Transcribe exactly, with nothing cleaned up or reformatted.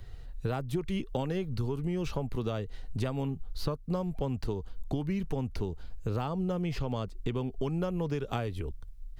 রাজ্যটি অনেক ধর্মীয় সম্প্রদায় যেমন সতনামপন্থ, কবিরপন্থ, রামনামী সমাজ এবং অন্যান্যদের আয়োজক।